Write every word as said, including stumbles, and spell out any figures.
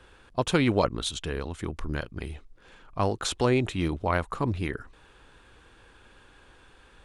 I'll tell you what, Missus Dale, if you'll permit me. I'll explain to you why I've come here.